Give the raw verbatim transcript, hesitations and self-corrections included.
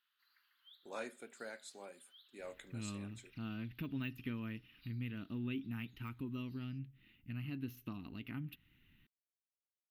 Life attracts life, the Alchemist uh, answered. Uh, a couple nights ago, I, I made a, a late-night Taco Bell run, and I had this thought, like, I'm...